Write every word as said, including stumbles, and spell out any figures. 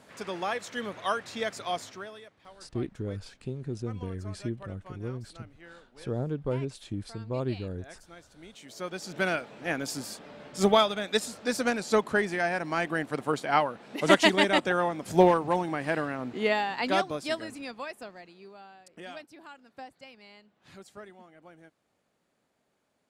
To the live stream of R T X Australia. State dress, King Kazembe received Doctor Livingston, surrounded by his chiefs and bodyguards. Max, nice to meet you. So this has been a man. This is this is a wild event. This is this event is so crazy. I had a migraine for the first hour. I was actually laid out there on the floor, rolling my head around. Yeah, and God you're, you're you losing your voice already. You uh, yeah. you went too hard on the first day, man. It was Freddie Wong. I blame him.